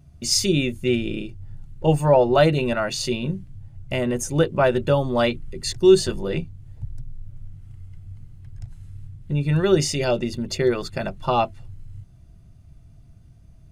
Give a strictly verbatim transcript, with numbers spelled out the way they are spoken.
You see the overall lighting in our scene, and it's lit by the dome light exclusively. And you can really see how these materials kind of pop